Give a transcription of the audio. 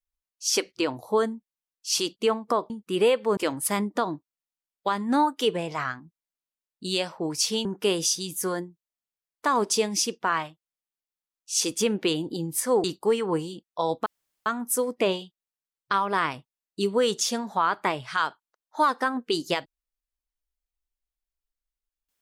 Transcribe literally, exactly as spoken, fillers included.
习仲勋是中国伫咧文共产党元老级的人，伊的父亲过时阵斗争失败，习近平因此被归为乌帮子弟。后来，伊为清华大学化工毕业。